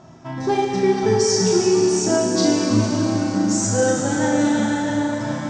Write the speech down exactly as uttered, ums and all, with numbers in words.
Play through the streets of Jerusalem.